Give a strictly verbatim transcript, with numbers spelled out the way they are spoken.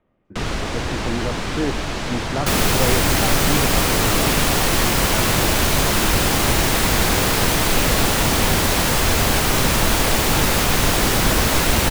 Ponieważ przy inflacji, która jest